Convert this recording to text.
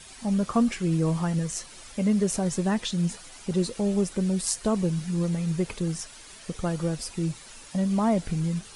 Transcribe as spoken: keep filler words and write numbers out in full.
On the contrary, your highness, in indecisive actions it is always the most stubborn who remain victors, replied Raevsky, and in my opinion